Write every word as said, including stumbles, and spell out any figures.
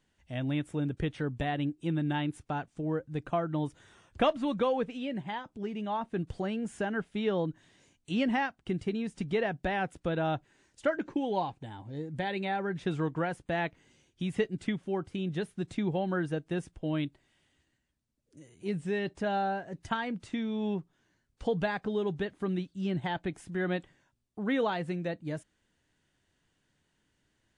And Lance Lynn, the pitcher, batting in the ninth spot for the Cardinals. Cubs will go with Ian Happ leading off and playing center field. Ian Happ continues to get at bats, but uh, starting to cool off now. Batting average has regressed back. He's hitting two fourteen, just the two homers at this point. Is it uh, time to pull back a little bit from the Ian Happ experiment, realizing that, yes,